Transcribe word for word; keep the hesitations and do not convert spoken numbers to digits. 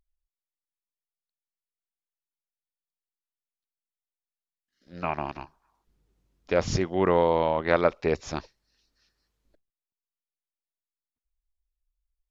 No, no, no. Ti assicuro che è all'altezza.